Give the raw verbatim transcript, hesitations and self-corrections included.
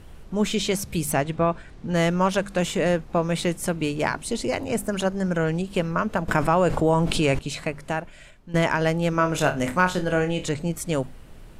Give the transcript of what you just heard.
musi się spisać, bo może ktoś pomyśleć sobie, ja przecież ja nie jestem żadnym rolnikiem, mam tam kawałek łąki, jakiś hektar, ale nie mam żadnych maszyn rolniczych, nic nie